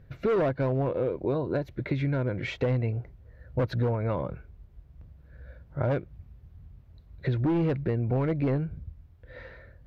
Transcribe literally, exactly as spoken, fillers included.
I feel like I want, uh, well, that's because you're not understanding what's going on, right? Because we have been born again.